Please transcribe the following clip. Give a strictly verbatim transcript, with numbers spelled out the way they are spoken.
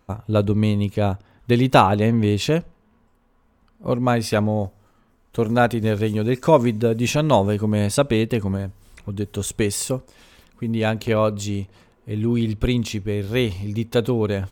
la domenica dell'Italia invece. Ormai siamo tornati nel regno del covid diciannove, come sapete, come ho detto spesso, quindi anche oggi è lui il principe, il re, il dittatore